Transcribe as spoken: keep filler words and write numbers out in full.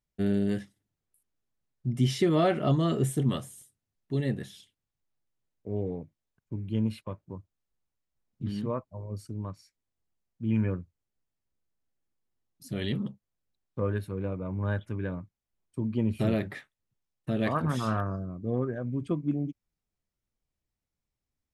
Ee, Dişi var ama ısırmaz. Bu nedir? Oo, çok geniş bak bu. Dişi Hı, var ama ısırmaz. Bilmiyorum. söyleyeyim mi? Söyle söyle abi, ben bunu hayatta bilemem. Çok geniş çünkü. Tarak. Tarakmış. Ana doğru ya, bu çok bilindik.